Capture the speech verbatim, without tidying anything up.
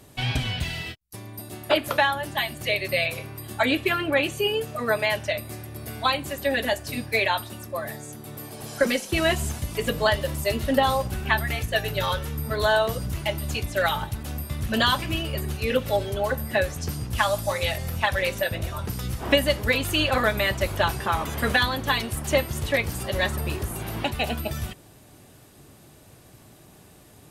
It's Valentine's Day today. Are you feeling racy or romantic? Wine Sisterhood has two great options for us. Promiscuous is a blend of Zinfandel, Cabernet Sauvignon, Merlot, and Petite Sirah. Monogamy is a beautiful North Coast, California Cabernet Sauvignon. Visit racy or romantic dot com for Valentine's tips, tricks, and recipes.